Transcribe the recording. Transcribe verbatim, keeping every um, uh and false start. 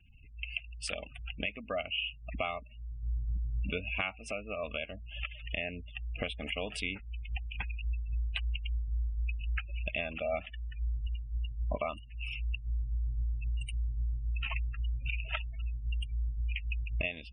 So make a brush about the half the size of the elevator and press Control T. And uh, hold on. And it's